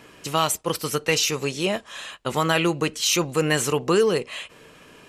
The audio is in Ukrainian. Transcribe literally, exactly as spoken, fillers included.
Вас просто за те, що ви є. Вона любить, що б ви не зробили.